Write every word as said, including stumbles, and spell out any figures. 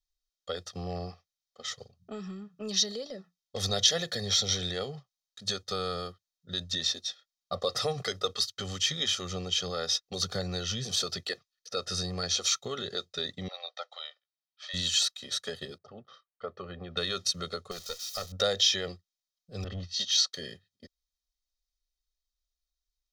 Поэтому пошел. Мгм. Не жалели? Вначале, конечно, жалел, где-то лет десять. А потом, когда поступил в училище, уже началась музыкальная жизнь. Все-таки, когда ты занимаешься в школе, это именно такой физический, скорее, труд, который не дает тебе какой-то отдачи энергетической.